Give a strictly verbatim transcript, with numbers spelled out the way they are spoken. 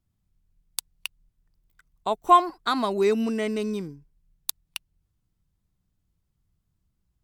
Ɔkɔm ama woemuna n'enyim.